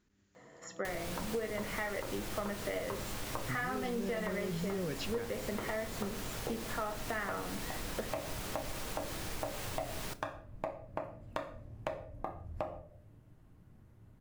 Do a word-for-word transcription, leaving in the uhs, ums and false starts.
Spring would inherit these promises. How many generations would this inheritance be passed down?